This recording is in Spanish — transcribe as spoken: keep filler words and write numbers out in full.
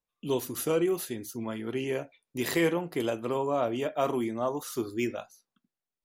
Los usuarios en su mayoría dijeron que la droga había arruinado sus vidas.